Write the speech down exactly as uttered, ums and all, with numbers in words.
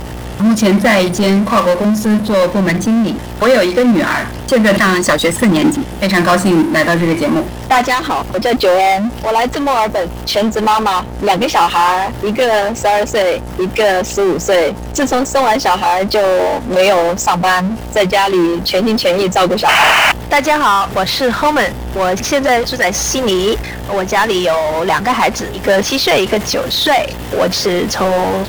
目前在一间跨国公司做部门经理。我有一个女儿，现在上小学四年级，非常高兴来到这个节目。大家好，我叫九恩，我来自墨尔本，全职妈妈，两个小孩，一个十二岁，一个十五岁。自从生完小孩就没有上班，在家里全心全意照顾小孩。大家好，我是 Homan， 我现在住在悉尼，我家里有两个孩子，一个七岁，一个九岁。我是从